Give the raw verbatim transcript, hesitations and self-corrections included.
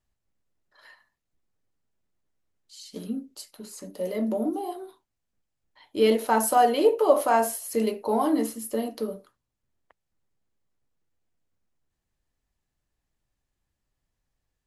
Gente do céu, então ele é bom mesmo. E ele faz só lipo ou faz silicone, esses trem tudo?